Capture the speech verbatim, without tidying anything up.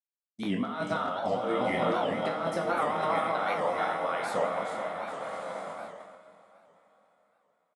姨媽打我去元朗加州花園大學買餸。